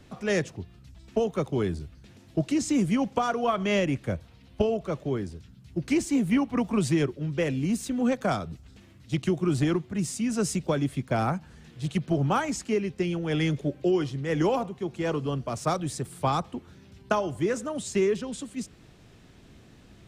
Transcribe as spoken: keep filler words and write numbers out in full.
Atlético, pouca coisa. O que serviu para o América? Pouca coisa. O que serviu para o Cruzeiro? Um belíssimo recado de que o Cruzeiro precisa se qualificar, de que por mais que ele tenha um elenco hoje melhor do que o que era do ano passado, isso é fato, talvez não seja o suficiente.